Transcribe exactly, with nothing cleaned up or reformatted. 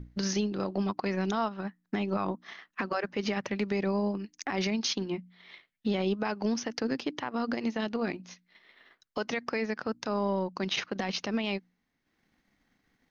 introduzindo alguma coisa nova, né? Igual agora o pediatra liberou a jantinha. E aí bagunça tudo que estava organizado antes. Outra coisa que eu tô com dificuldade também é